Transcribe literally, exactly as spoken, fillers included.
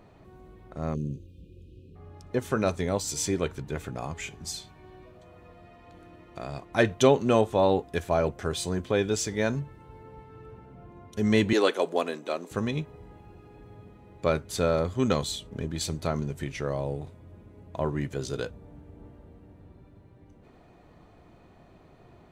Um, if for nothing else, to see like the different options. Uh, I don't know if I'll if I'll personally play this again. It may be like a one and done for me, but uh, who knows? Maybe sometime in the future I'll I'll revisit it.